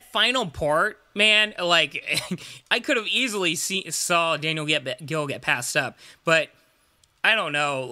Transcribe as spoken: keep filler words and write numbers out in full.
final part, man, like, I could have easily see, saw Daniel get, Gil get passed up, but I don't know.